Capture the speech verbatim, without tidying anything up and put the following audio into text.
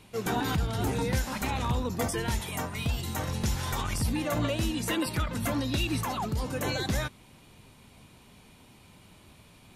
I got all the books that I can't read. Oh, these sweet old ladies and this carpet from the eighties.